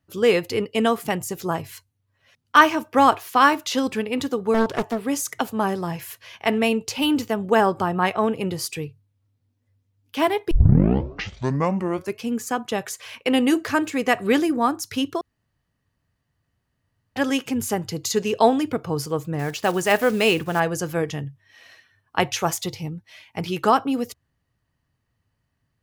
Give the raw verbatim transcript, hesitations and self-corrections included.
lived an inoffensive life. I have brought five children into the world at the risk of my life and maintained them well by my own industry. Can it be the number of the king's subjects in a new country that really wants people? I readily consented to the only proposal of marriage that was ever made when I was a virgin. I trusted him, and he got me with